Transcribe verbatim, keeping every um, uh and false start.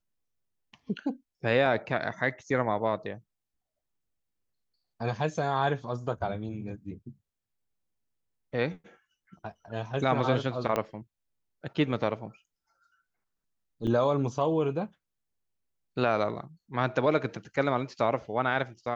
فهي ك- حاجات كتيرة مع بعض يعني. انا حاسس ان انا عارف قصدك على مين الناس دي. ايه؟ انا حاسس لا، ان ما انا اظنش عارف انت قصدك. تعرفهم. اكيد ما تعرفهمش. اللي هو المصور ده. لا لا لا، ما انت بقولك انت بتتكلم على اللي انت تعرفه، وانا عارف انت